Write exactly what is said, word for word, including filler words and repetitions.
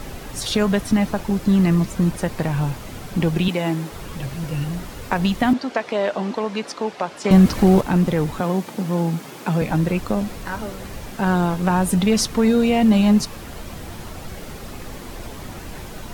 Z Všeobecné fakultní nemocnice Praha. Dobrý den. Dobrý den. A vítám tu také onkologickou pacientku Andreu Chaloupkovou. Ahoj, Andrejko. Ahoj. A vás dvě spojuje nejen